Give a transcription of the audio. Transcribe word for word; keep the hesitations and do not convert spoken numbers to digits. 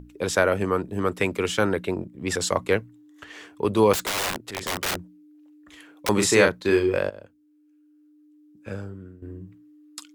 eller så här, hur man, hur man tänker och känner kring vissa saker. Och då ska till exempel, om vi ser att du eh, um,